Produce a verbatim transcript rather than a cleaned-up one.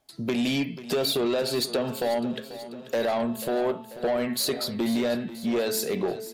believed the solar system formed around four point six billion years ago.